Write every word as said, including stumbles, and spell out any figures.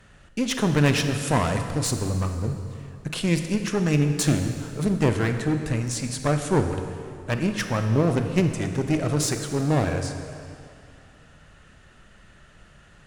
Each combination of five possible among them accused each remaining two of endeavouring to obtain seats by fraud, and each one more than hinted that the other six were liars.